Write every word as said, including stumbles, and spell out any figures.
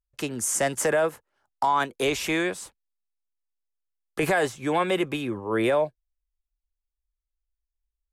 sensitive on issues? Because you want me to be real?